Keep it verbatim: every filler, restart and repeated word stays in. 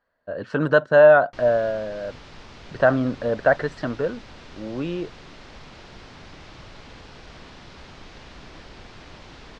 الفيلم ده بتاع آه بتاع مين؟ آه بتاع كريستيان بيل و